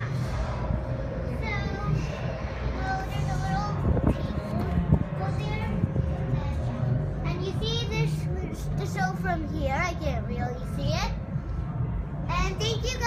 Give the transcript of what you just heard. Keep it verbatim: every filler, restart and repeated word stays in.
From here, I can't really see it. And thank you guys.